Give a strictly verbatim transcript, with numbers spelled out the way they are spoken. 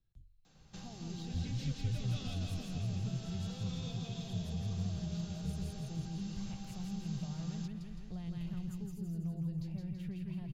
Land councils in the Northern Territory have